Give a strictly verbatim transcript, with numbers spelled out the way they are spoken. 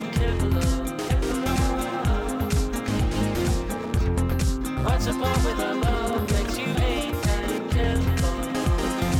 What's a boy with a love makes you hate and kill?